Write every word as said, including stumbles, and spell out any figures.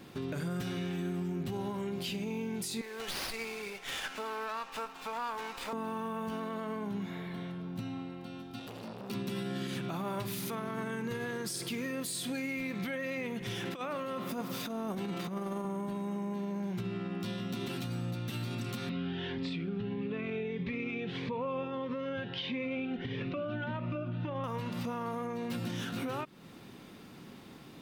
A newborn king to see, pa-ra-pa-pum-pum. Our finest gifts we bring, pa-ra-pa-pum-pum. To lay before the king, pa-ra-pa-pum-pum.